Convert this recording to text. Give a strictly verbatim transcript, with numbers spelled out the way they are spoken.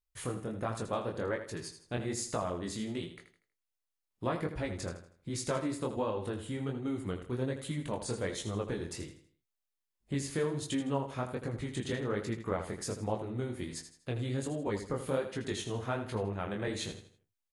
different than that of other directors, and his style is unique. Like a painter, he studies the world and human movement with an acute observational ability. His films do not have the computer-generated graphics of modern movies, and he has always preferred traditional hand-drawn animation.